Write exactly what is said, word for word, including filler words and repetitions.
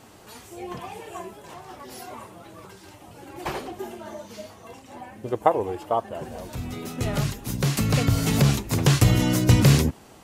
We could probably stop that now. Yeah.